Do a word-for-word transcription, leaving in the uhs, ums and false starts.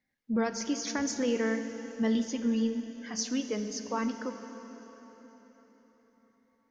Brodsky's translator, Melissa Green, has written the Squanicook